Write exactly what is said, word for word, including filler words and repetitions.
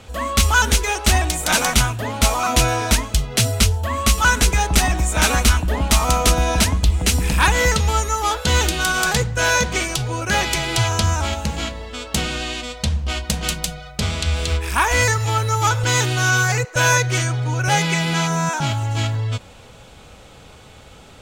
Mangeteli sala na kumba wawe. Mangeteli sala na kumba wawe. Hai mono wamena itaki purekena. Hai mono wamena itaki purekena.